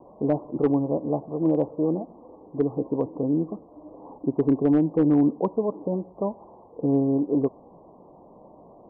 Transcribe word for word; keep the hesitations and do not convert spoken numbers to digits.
las, remunera, las remuneraciones de los equipos técnicos y que se incremente en un ocho por ciento eh, lo